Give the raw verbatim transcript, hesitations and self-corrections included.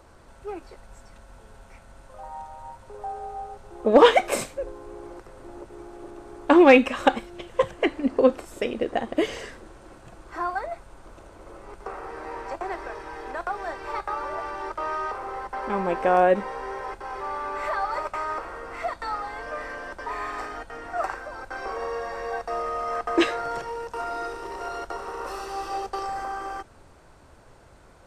You're just weak. What? Oh my god. I don't know what to say to that. Helen? Jennifer, Nolan, Helen? Oh my god. Helen? Helen?